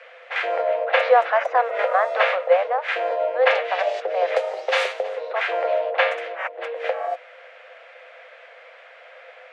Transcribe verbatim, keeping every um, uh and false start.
Plusieurs rassemblements de rebelles menés par les frères russes sont opérés.